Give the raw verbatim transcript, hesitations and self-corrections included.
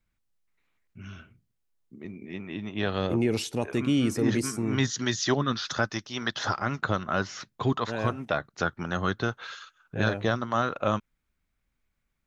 In, in, in ihre, in ihre Strategie so ein bisschen. Mission und Strategie mit verankern als Code of ja, Conduct, sagt man ja heute ja, ja gerne mal. Ähm,